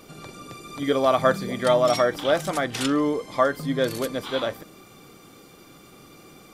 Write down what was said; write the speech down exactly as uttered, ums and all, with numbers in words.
You get a lot of hearts if you draw a lot of hearts. Last time I drew hearts, you guys witnessed it. I think